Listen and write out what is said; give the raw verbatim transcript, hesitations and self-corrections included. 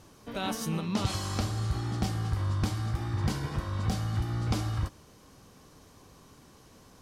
Us in the mud.